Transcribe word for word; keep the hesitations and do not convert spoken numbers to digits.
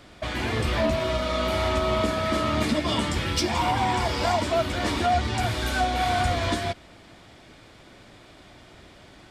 Come on. Help us in Georgia.